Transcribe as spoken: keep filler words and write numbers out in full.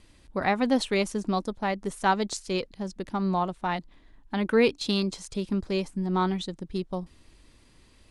Wherever this race is multiplied, the savage state has become modified, and a great change has taken place in the manners of the people.